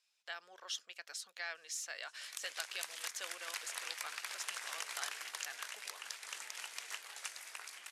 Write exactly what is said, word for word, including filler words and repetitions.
tämä murros, mikä tässä on käynnissä, ja sen takia mun mielestä se uuden opiskelu kannattaisi niin aloittaa ennen tänään kuin huomenna.